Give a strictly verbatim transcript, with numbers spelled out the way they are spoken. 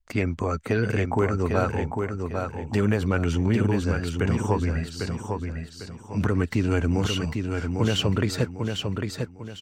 Tiempo aquel recuerdo vago, recuerdo vago de unas manos muy rudas, pero jóvenes, pero jóvenes, un prometido hermoso, una sonrisa, una sonrisa, una